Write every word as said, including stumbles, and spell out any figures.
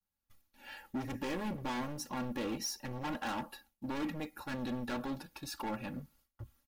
With Barry Bonds on base and one out, Lloyd McClendon doubled to score him.